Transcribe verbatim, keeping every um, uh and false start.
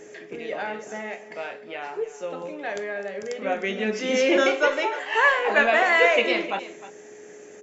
We are back. But yeah, so talking like we are like radio, we are radio D J or something. Hi, we're back.